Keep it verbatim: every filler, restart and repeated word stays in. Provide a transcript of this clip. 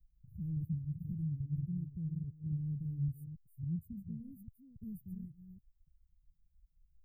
okay with not hitting my revenue goal or those YouTube goals is that